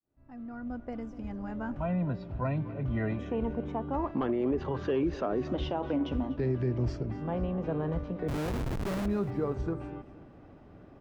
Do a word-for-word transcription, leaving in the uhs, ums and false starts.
I'm Norma Perez Villanueva. My name is Frank Aguirre. Shana Pacheco. My name is Jose Isais. Michelle Benjamin. Dave Adelson. My name is Elena Tinker. Samuel Joseph.